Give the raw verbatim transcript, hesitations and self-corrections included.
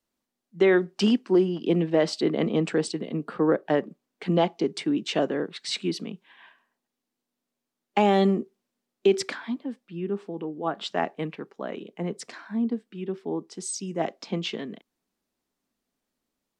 they're deeply invested and interested and cor- uh, connected to each other, excuse me. And it's kind of beautiful to watch that interplay, and it's kind of beautiful to see that tension.